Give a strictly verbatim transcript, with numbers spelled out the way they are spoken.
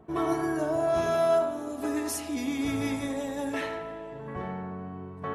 My love is here.